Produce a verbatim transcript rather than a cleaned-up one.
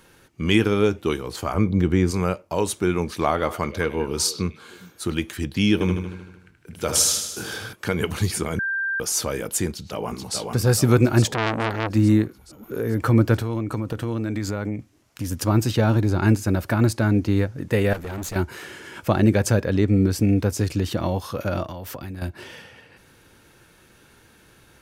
mehrere durchaus vorhanden gewesene Ausbildungslager von Terroristen zu liquidieren. Das kann ja wohl nicht sein, was zwei Jahrzehnte dauern muss. Das heißt, Sie würden einstellen, die äh, Kommentatoren und Kommentatorinnen, die sagen, diese zwanzig Jahre, dieser Einsatz in Afghanistan, die, der ja, wir haben es ja vor einiger Zeit erleben müssen, tatsächlich auch äh, auf eine